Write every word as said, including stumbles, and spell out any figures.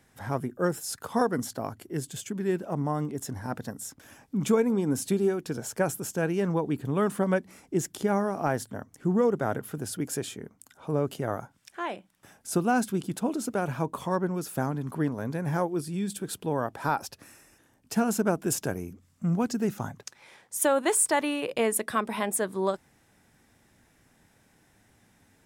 how the Earth's carbon stock is distributed among its inhabitants. Joining me in the studio to discuss the study and what we can learn from it is Chiara Eisner, who wrote about it for this week's issue. Hello, Chiara. Hi. So last week you told us about how carbon was found in Greenland and how it was used to explore our past. Tell us about this study. What did they find? So this study is a comprehensive look